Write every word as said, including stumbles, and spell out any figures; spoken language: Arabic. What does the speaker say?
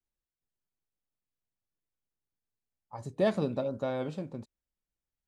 هتتاخد انت انت يا باشا، انت